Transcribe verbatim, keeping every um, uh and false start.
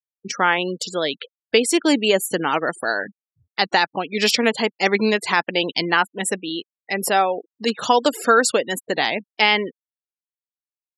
trying to, like, basically be a stenographer at that point. You're just trying to type everything that's happening and not miss a beat. And so they called the first witness today, and